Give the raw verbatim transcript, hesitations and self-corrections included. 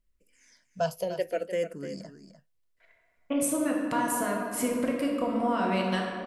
bastante parte de tu día. Eso me pasa siempre que como avena.